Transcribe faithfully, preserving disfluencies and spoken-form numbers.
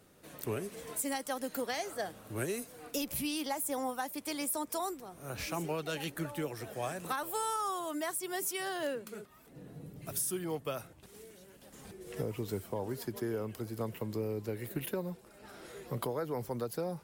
Oui. Sénateur de Corrèze. Oui. Et puis là, c'est, on va fêter les cent ans. La Chambre d'agriculture, je crois. Hein. Bravo, merci monsieur. Absolument pas. Euh, Joseph Faure, oui, c'était un président de Chambre d'agriculture, non ? En Corrèze ou en fondateur ?